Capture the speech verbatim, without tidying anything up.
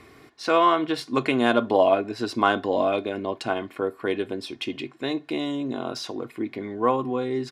So I'm just looking at a blog. This is my blog, uh, No Time for Creative and Strategic Thinking, uh, Solar Freaking Roadways.